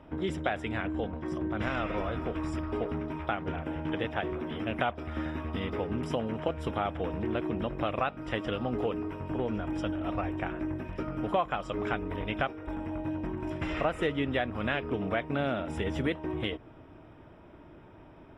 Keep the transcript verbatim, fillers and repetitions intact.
ยี่สิบแปดสิงหาคมสองพันห้าร้อยหกสิบหกตามเวลาในประเทศไทยวันนี้นะครับนี่ผมทรงพจน์สุภาผลและคุณนพรัตน์ชัยเฉลิมมงคลร่วมนำเสนอรายการหัวข้อข่าวสำคัญอย่างนี้ครับรัสเซียยืนยันหัวหน้ากลุ่มแวกเนอร์เสียชีวิตเหตุ